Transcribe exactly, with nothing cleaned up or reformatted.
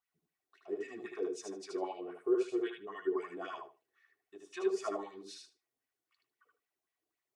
I didn't get that sense at all when I first heard it, nor do I now. It still sounds